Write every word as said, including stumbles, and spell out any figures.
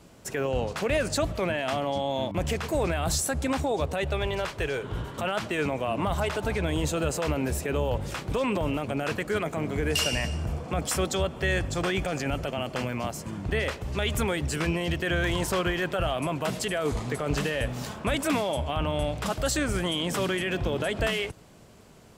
ですけど、とりあえずちょっとね、あのーまあ、結構ね足先の方がタイトめになってるかなっていうのが、まあ、履いた時の印象ではそうなんですけど、どんどんなんか慣れていくような感覚でしたね。まあ、基礎終わってちょうどいい感じになったかなと思います。で、まあ、いつも自分で入れてるインソール入れたら、まあ、バッチリ合うって感じで、まあ、いつもあの買ったシューズにインソール入れると大体